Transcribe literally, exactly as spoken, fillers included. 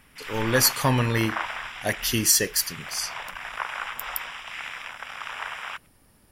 or less commonly a key sextant.